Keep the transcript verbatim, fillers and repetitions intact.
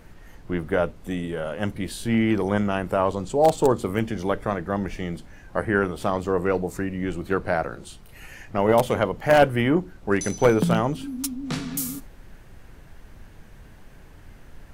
We've got the uh, M P C, the Linn nine thousand, so all sorts of vintage electronic drum machines are here, and the sounds are available for you to use with your patterns. Now we also have a pad view where you can play the sounds.